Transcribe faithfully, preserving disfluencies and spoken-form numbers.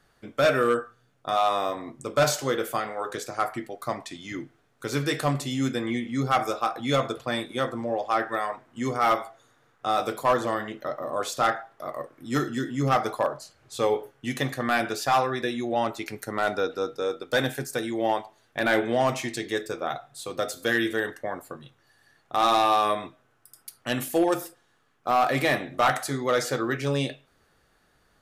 better, um, the best way to find work is to have people come to you. Because if they come to you, then you you have the you have the playing, you have the moral high ground. You have uh, the cards are are stacked. Uh, you you you have the cards, so you can command the salary that you want. You can command the, the the the benefits that you want, and I want you to get to that. So that's very very important for me. Um, and fourth, uh, again, back to what I said originally.